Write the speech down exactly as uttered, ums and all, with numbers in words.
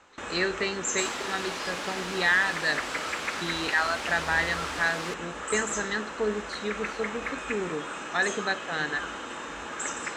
Eu tenho feito uma meditação guiada, que ela trabalha, no caso, o pensamento positivo sobre o futuro. Olha que bacana.